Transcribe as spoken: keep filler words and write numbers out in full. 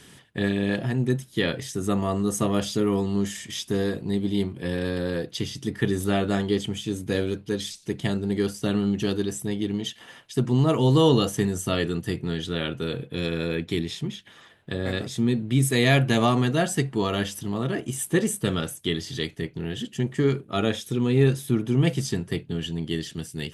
Ee, hani dedik ya işte zamanında savaşlar olmuş işte ne bileyim e, çeşitli krizlerden geçmişiz, devletler işte kendini gösterme mücadelesine girmiş. İşte bunlar ola ola senin saydığın teknolojilerde e, gelişmiş. E, Evet. Şimdi biz eğer devam edersek bu araştırmalara ister istemez gelişecek teknoloji. Çünkü araştırmayı sürdürmek için teknolojinin gelişmesine